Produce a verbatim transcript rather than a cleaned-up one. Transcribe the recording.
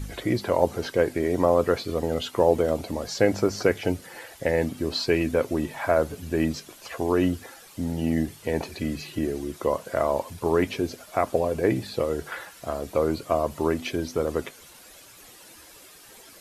keys to obfuscate the email addresses. I'm going to scroll down to my census section, and you'll see that we have these three new entities here. We've got our breaches Apple I D, so uh, those are breaches that have